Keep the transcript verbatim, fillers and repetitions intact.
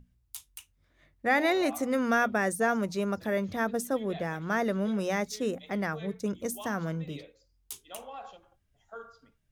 Ranar Litinin ma ba za mu je makaranta ba saboda malaminmu ya ce ana hutun Easter Monday.